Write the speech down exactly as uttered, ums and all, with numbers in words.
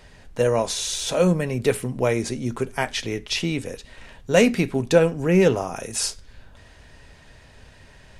There are so many different ways that you could actually achieve it. Lay people don't realise